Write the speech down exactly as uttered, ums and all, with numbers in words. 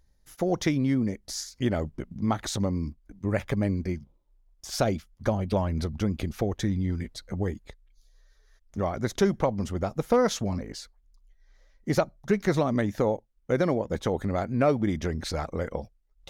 fourteen units, you know, maximum recommended safe guidelines of drinking fourteen units a week. Right, there's two problems with that. The first one is, is that drinkers like me thought, they don't know what they're talking about. Nobody drinks that little.